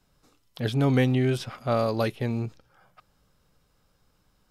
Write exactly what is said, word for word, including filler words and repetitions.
There's no menus uh, like in